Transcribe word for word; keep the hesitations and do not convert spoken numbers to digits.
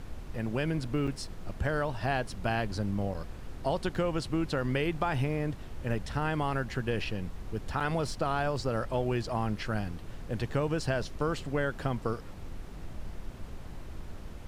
and women's boots, apparel, hats, bags, and more. Alta-Covas boots are made by hand in a time-honored tradition with timeless styles that are always on trend. And Tecovas has first wear comfort